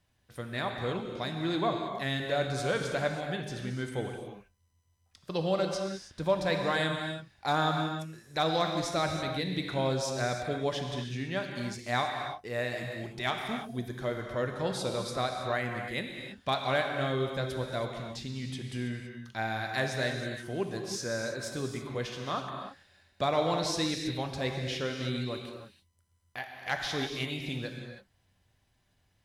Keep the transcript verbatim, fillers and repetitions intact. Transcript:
For now, Poeltl playing really well and uh, deserves to have more minutes as we move forward. For the Hornets, Devontae Graham, um, they'll likely start him again because uh, Paul Washington Junior is out uh, or doubtful with the COVID protocol, so they'll start Graham again. But I don't know if that's what they'll continue to do uh, as they move forward. That's uh, it's still a big question mark. But I want to see if Devontae can show me like a- actually anything that